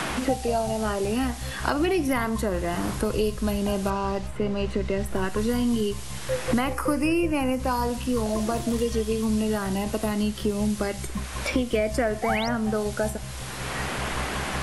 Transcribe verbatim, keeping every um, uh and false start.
छुट्टियाँ होने वाली हैं, अब मेरे एग्ज़ाम चल रहे हैं, तो एक महीने बाद से मेरी छुट्टियाँ स्टार्ट हो जाएंगी। मैं खुद ही नैनीताल की हूँ, बट मुझे जगह घूमने जाना है, पता नहीं क्यों, बट ठीक है चलते हैं हम लोगों का।